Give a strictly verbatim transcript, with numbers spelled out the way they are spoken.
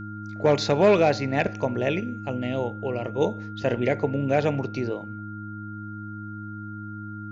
Qualsevol gas inert com l'heli, el neó o l'argó servirà com un gas amortidor.